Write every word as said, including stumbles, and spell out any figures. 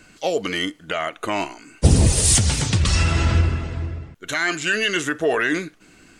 albany dot com. The Times-Union is reporting